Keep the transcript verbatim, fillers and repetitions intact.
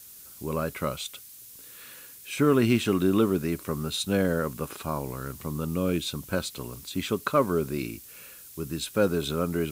will I trust. Surely he shall deliver thee from the snare of the fowler, and from the noisome pestilence. He shall cover thee with his feathers, and under his